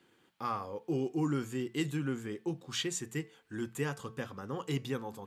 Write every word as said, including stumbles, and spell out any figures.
Ah, au, au lever et du lever au coucher, c'était le théâtre permanent et bien entendu